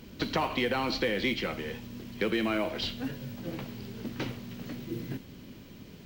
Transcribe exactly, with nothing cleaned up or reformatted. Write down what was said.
To talk to you downstairs, each of you. He'll be in my office.